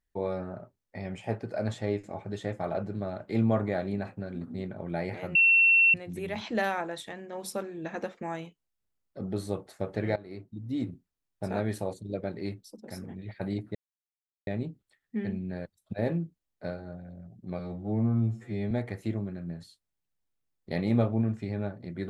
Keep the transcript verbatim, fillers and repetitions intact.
هي مش حتة أنا شايف أو حد شايف، على قد ما إيه المرجع لينا إحنا الاتنين أو لأي حد. ان دي بن- رحلة علشان نوصل لهدف معين. بالظبط، فبترجع مم. لإيه؟ للدين. صح. فالنبي صلى الله عليه وسلم قال إيه؟ الصلاة كان والسلام. ليه حديث يعني، مم. إن اثنان آه، مغبون فيهما كثير من الناس. يعني إيه مغبون فيهما؟